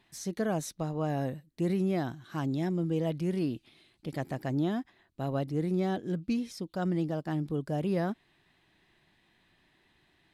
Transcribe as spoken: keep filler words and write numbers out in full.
bersikeras bahwa dirinya hanya membela diri. Dikatakannya bahwa dirinya lebih suka meninggalkan Bulgaria